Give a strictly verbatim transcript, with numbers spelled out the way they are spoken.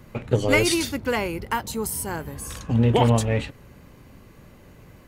Lady of the Glade at your service. Oh, nicht what? Nicht.